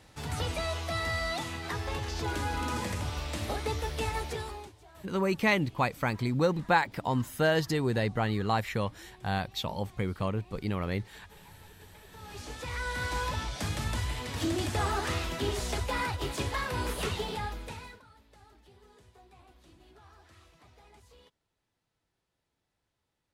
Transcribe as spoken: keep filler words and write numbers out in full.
The weekend, quite frankly. We'll be back on Thursday with a brand new live show, uh, sort of pre-recorded, but you know what I mean.